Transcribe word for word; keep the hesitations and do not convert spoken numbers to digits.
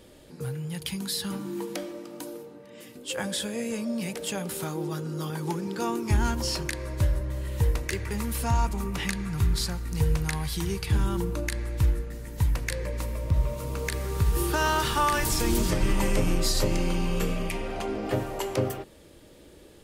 明日傾心，像水影亦像浮雲來換個眼神，蝶戀花般輕濃，十年來已禁。花開正美時。